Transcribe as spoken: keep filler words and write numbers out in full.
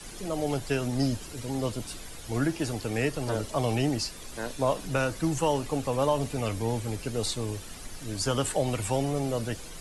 Ik vind dat momenteel niet, omdat het moeilijk is om te meten, omdat ja. het anoniem is. Ja. Maar bij toeval komt dat wel af en toe naar boven. Ik heb dat zo zelf ondervonden, dat ik